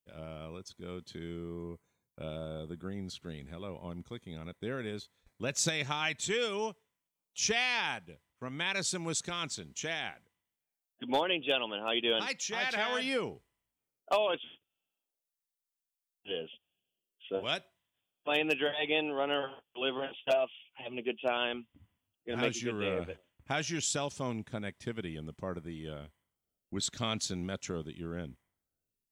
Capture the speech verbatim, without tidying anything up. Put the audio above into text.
Uh, let's go to uh, the green screen. Hello. Oh, I'm clicking on it. There it is. Let's say hi to Chad from Madison, Wisconsin. Chad. Good morning, gentlemen. How you doing? Hi, Chad. Hi, Chad. How are you? Oh, it's it is. So, what? Playing the dragon, running, delivering stuff, having a good time. Gonna how's make a your good day uh, of it. How's your cell phone connectivity in the part of the uh, Wisconsin metro that you're in?